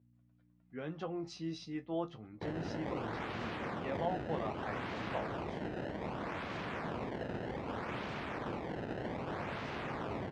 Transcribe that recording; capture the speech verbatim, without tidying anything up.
园中栖息多种珍稀动植物，也包括了海豚保护区。